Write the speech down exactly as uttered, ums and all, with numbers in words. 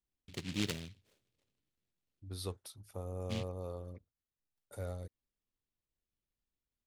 كبيرة يعني. بالظبط. ف مم.